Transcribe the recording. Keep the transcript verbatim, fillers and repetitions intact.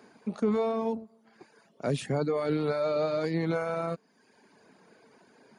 أكبر أشهد أن لا إله